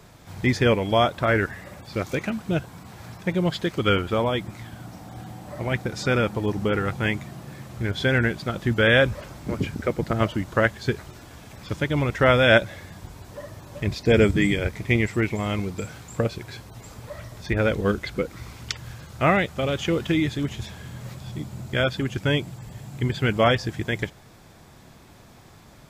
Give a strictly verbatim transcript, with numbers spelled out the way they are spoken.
These held a lot tighter, so I think I'm gonna I think I'm gonna stick with those. I like I like that setup a little better. I think, you know, centering it's not too bad. Watch a couple times we practice it, so I think I'm gonna try that instead of the uh, continuous ridgeline with the Prusiks. See how that works. But all right, thought I'd show it to you. See what you see, guys. See what you think. Give me some advice if you think I